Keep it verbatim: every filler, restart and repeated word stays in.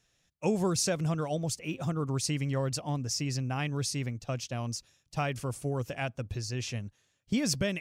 over seven hundred, almost eight hundred receiving yards on the season, nine receiving touchdowns, tied for fourth at the position. He has been